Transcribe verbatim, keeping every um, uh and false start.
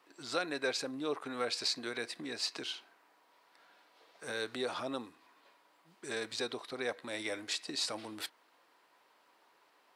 Zannedersem New York Üniversitesi'nde öğretim üyesidir. Ee, bir hanım e, bize doktora yapmaya gelmişti İstanbul Müftü.